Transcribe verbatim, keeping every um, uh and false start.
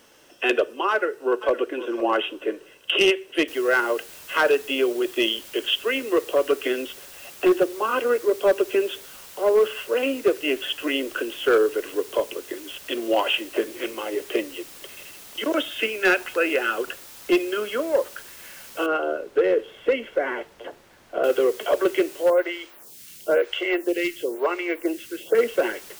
and the moderate Republicans in Washington can't figure out how to deal with the extreme Republicans, and the moderate Republicans are afraid of the extreme conservative Republicans in Washington, in my opinion. You're seeing that play out in New York. Uh, the SAFE Act, uh, the Republican Party uh, candidates are running against the SAFE Act.